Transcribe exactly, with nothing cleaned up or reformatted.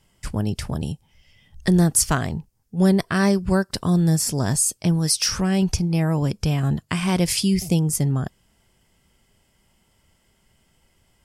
twenty twenty. And that's fine. When I worked on this list and was trying to narrow it down, I had a few things in mind.